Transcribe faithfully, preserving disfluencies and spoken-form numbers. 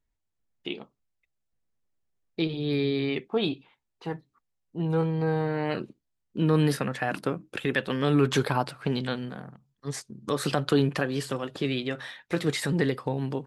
Figo. E poi, cioè, non, eh, non ne sono certo, perché ripeto, non l'ho giocato, quindi non, non s- ho soltanto intravisto qualche video, però tipo ci sono delle combo